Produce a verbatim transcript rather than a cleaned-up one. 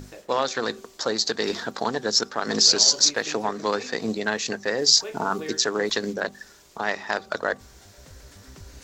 Well, I was really pleased to be appointed as the Prime Minister's Special Envoy for Indian Ocean Affairs. Um, it's a region that I have a great